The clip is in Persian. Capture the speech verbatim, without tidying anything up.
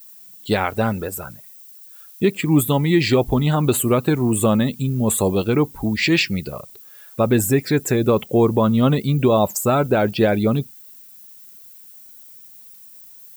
گردن بزنه. یک روزنامه ژاپنی هم به صورت روزانه این مسابقه رو پوشش میداد و به ذکر تعداد قربانیان این دو افسر در جریان